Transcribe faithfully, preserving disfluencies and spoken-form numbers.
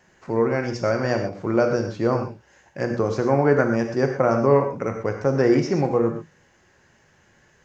full organizado y me llamó full la atención. Entonces como que también estoy esperando respuestas de Ísimo, pero